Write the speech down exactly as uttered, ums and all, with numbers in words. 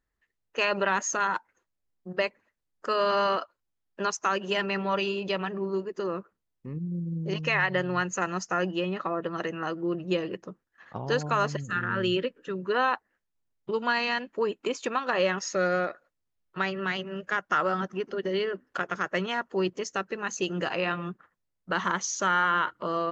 kayak berasa back ke nostalgia memori zaman dulu gitu loh. Jadi kayak ada Hmm. nuansa nostalgianya kalau dengerin lagu dia gitu. Terus kalau Oh, secara iya. lirik juga lumayan puitis, cuma nggak yang se main-main kata banget gitu. Jadi kata-katanya puitis tapi masih nggak yang bahasa